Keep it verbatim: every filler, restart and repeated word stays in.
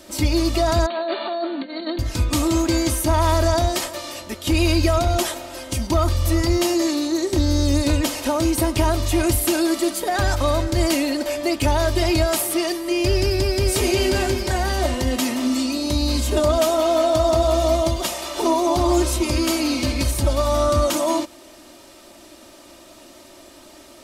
티가 없는 우리 사랑 내 기억 추억들 더 이상 감출 수조차 없는 내가 되었으니 지난 날은 잊어 오직